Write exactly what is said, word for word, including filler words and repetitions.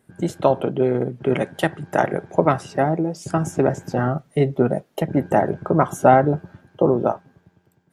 Distante de de la capitale provinciale, Saint-Sébastien, et de la capitale comarcale, Tolosa.